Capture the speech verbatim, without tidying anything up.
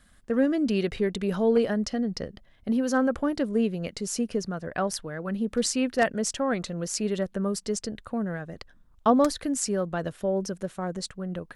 The room indeed appeared to be wholly untenanted, and he was on the point of leaving it to seek his mother elsewhere when he perceived that Miss Torrington was seated at the most distant corner of it, almost concealed by the folds of the farthest window